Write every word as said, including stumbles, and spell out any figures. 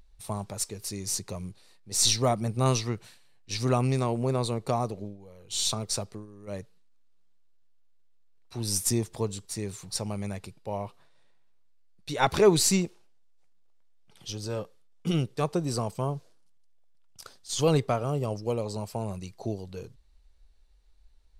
enfant parce que, tu sais, c'est comme... Mais si je rappe maintenant, je veux, je veux l'emmener dans, au moins dans un cadre où euh, je sens que ça peut être positif, productif, ou que ça m'amène à quelque part. Puis après aussi, je veux dire, quand t'as des enfants, souvent les parents, ils envoient leurs enfants dans des cours de